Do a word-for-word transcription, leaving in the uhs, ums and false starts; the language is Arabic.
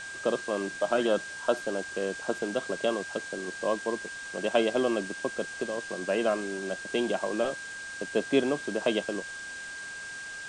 تفكر اصلا في حاجه تحسنك، تحسن دخلك يعني وتحسن مستواك برضه. ما دي حاجه حلوه انك بتفكر في كده اصلا، بعيد عن انك هتنجح او لا، التفكير نفسه دي حاجه حلوه.